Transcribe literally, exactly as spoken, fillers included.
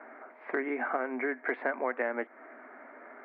three hundred percent more damage.